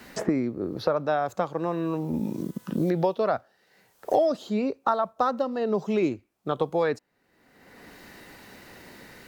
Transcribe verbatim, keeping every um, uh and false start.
Στη σαράντα επτά χρονών, μην πω τώρα. Όχι, αλλά πάντα με ενοχλεί, να το πω έτσι.